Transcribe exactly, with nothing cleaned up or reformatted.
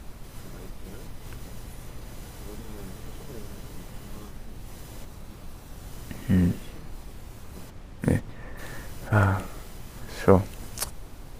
음. 네. 아, 그렇죠.